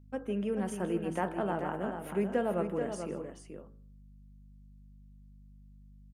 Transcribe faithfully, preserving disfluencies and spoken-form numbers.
tingui una salinitat elevada fruit de l'evaporació.